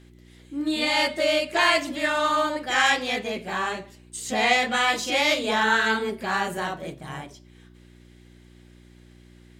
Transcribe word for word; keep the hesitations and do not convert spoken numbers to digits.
Nie tykać Wionka, nie tykać, trzeba się Janka zapytać.